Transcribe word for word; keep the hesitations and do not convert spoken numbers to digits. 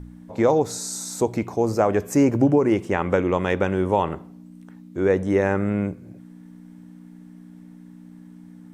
aki ahhoz szokik hozzá, hogy a cég buborékján belül, amelyben ő van, ő egy ilyen